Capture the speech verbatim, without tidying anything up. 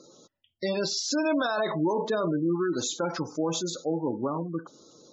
In a cinematic rope-down maneuver, the Spectral forces overwhelm the